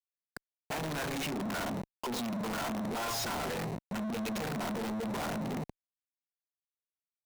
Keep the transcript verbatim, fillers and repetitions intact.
Anna rifiuta, così Bocca la assale, ma viene fermato dalle guardie.